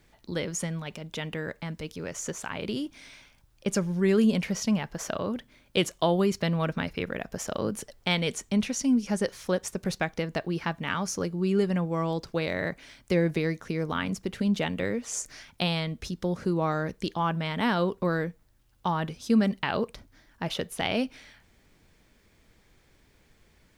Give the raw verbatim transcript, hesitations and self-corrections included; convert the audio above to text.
lives in like a gender ambiguous society. It's a really interesting episode. It's always been one of my favorite episodes. And it's interesting because it flips the perspective that we have now. So like we live in a world where there are very clear lines between genders, and people who are the odd man out, or odd human out, I should say,